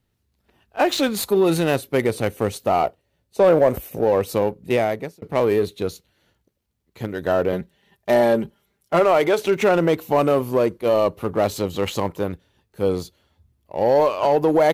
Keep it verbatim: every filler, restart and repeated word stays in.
Actually, the school isn't as big as I first thought. It's only one floor, so yeah, I guess it probably is just kindergarten. And I don't know, I guess they're trying to make fun of like uh, progressives or something, because all all the wacky